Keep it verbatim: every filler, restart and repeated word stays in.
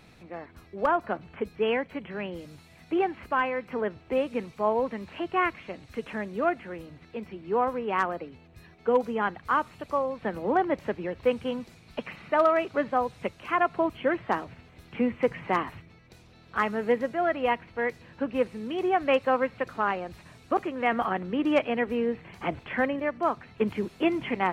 Welcome to Dare to Dream. Be inspired to live big and bold and take action to turn your dreams into your reality. Go beyond obstacles and limits of your thinking. Accelerate results to catapult yourself to success. I'm a visibility expert who gives media makeovers to clients, booking them on media interviews and turning their books into internet